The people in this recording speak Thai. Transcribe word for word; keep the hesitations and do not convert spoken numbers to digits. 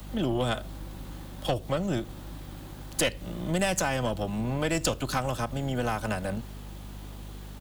ไม่รู้ฮะหกมั้งหรือเจ็ดไม่แน่ใจหมอผมไม่ได้จดทุกครั้งหรอกครับไม่มีเวลาขนาดนั้น